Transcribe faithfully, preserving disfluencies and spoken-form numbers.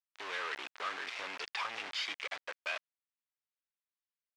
Popularity garnered him the tongue-in-cheek epithet